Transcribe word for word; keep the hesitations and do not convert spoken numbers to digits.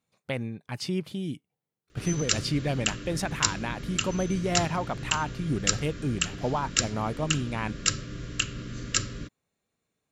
เป็นอาชีพที่ไม่ใช่เป็นอาชีพได้ไหมนะเป็นสถานะที่ก็ไม่ได้แย่เท่ากับทาสที่อยู่ในประเทศอื่นนะเพราะว่าอย่างน้อยก็มีงาน